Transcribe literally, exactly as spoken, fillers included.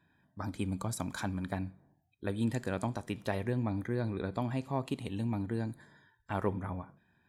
บางทีมันก็สำคัญเหมือนกันแล้วยิ่งถ้าเกิดเราต้องตัดสินใจเรื่องบางเรื่องหรือเราต้องให้ข้อคิดเห็นเรื่องบางเรื่องอารมณ์เราอะ